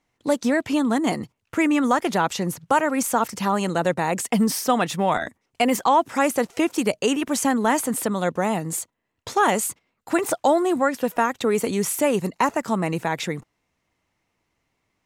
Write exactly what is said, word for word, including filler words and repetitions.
Like European linen, premium luggage options, buttery soft Italian leather bags, and so much more. And is all priced at fifty to eighty percent less than similar brands. Plus, Quince only works with factories that use safe and ethical manufacturing.